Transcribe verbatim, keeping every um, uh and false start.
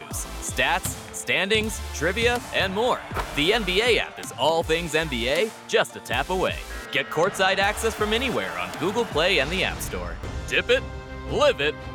Stats, standings, trivia, and more. The N B A app is all things N B A, just a tap away. Get courtside access from anywhere on Google Play and the App Store. Dip it, live it,